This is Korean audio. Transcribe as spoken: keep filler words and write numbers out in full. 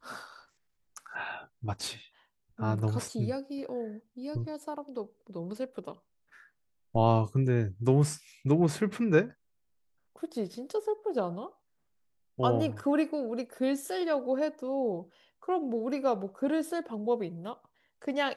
맞지. 아, 음, 너무, 같이 슬- 이야기, 어, 이야기할 사람도 없고 너무 슬프다. 와, 근데 너무, 슬- 너무 슬픈데? 그치, 진짜 슬프지 않아? 아니, 어, 그리고 우리 글 쓰려고 해도, 그럼 뭐 우리가 뭐 글을 쓸 방법이 있나? 그냥